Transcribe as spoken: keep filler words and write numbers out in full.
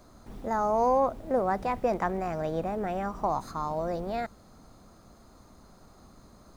แล้วหรือว่าแกเปลี่ยนตำแหน่งอะไรอย่างนี้ได้ไหมอะขอเขาอะไรเงี้ย